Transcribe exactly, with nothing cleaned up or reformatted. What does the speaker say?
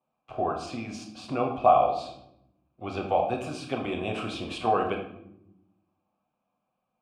Port sees snowplows was involved. This is going to be an interesting story, but